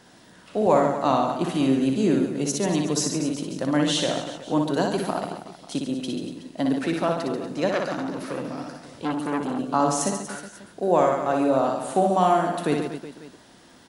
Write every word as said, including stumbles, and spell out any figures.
Or, uh, if you review, is there any possibility that Malaysia want to ratify T P P and prefer to the other kind of framework, including R C E P, or uh, your former trade